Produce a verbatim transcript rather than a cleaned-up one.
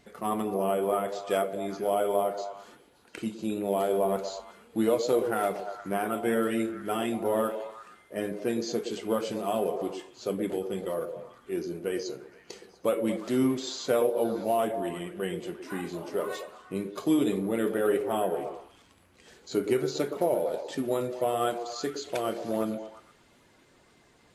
common lilacs, Japanese lilacs, Peking lilacs. We also have nannaberry, nine bark, and things such as Russian olive, which some people think are is invasive. But we do sell a wide range of trees and shrubs, including winterberry holly. So give us a call at two one five, six five one,